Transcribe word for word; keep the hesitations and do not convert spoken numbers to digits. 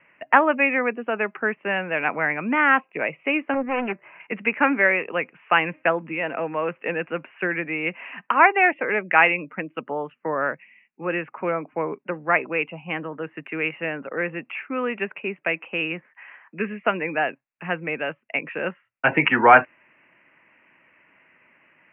the elevator with this other person. They're not wearing a mask. Do I say something? It's, it's become very like Seinfeldian almost in its absurdity. Are there sort of guiding principles for what is quote unquote the right way to handle those situations? Or is it truly just case by case? This is something that has made us anxious. I think you're right.